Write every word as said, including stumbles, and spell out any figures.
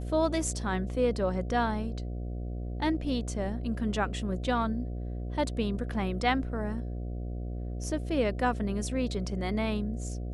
For this time Theodore had died, and Peter, in conjunction with John, had been proclaimed emperor, Sophia governing as regent in their names.